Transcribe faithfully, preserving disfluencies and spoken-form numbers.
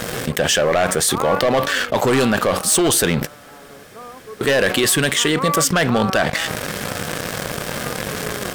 irányításával átvesszük a hatalmat, akkor jönnek a szó szerint. Erre készülnek, és egyébként azt megmondták.